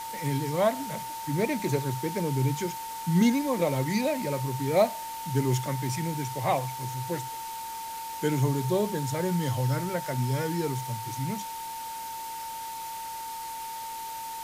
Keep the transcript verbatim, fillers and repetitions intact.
elevar, la, primero en que se respeten los derechos mínimos a la vida y a la propiedad de los campesinos despojados, por supuesto, pero sobre todo pensar en mejorar la calidad de vida de los campesinos